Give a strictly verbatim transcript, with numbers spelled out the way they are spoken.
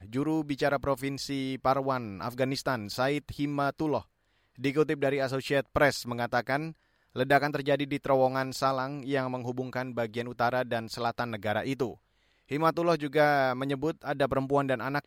Juru bicara Provinsi Parwan, Afghanistan, Said Himmatullah, dikutip dari Associated Press mengatakan ledakan terjadi di terowongan Salang yang menghubungkan bagian utara dan selatan negara itu. Himmatullah juga menyebut ada perempuan dan anak